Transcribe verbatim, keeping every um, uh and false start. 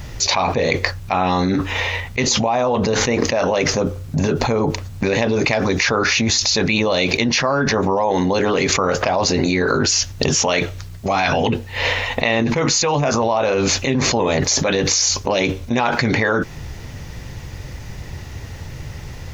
topic. Um, it's wild to think that like the the Pope, the head of the Catholic Church, used to be like in charge of Rome literally for a thousand years. It's like wild. And the Pope still has a lot of influence, but it's like not compared